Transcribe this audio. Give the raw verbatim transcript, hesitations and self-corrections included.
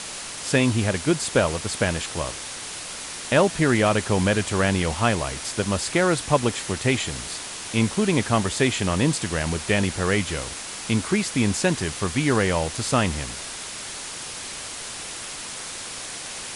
saying he had a good spell at the Spanish club. El Periódico Mediterráneo highlights that Mosquera's public flirtations, including a conversation on Instagram with Dani Parejo, increased the incentive for Villarreal to sign him.